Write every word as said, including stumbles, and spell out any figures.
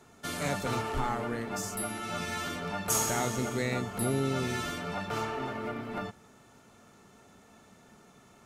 Anthony Pirates, Thousand Grand Goon.